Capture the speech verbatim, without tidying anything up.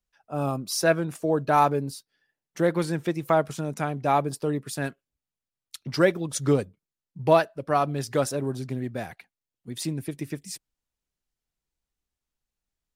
um, seven for Dobbins. Drake was in fifty-five percent of the time, Dobbins thirty percent. Drake looks good, but the problem is Gus Edwards is going to be back. We've seen the fifty-fifty